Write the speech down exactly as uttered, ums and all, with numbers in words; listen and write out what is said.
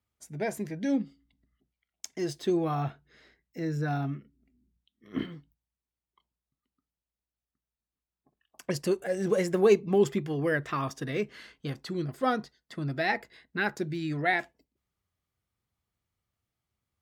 So the best thing to do is to uh, is um, is to is the way most people wear towels today. You have two in the front, two in the back, not to be wrapped